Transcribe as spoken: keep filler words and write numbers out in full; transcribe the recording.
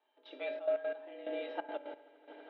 집에서는 할 일이 사돈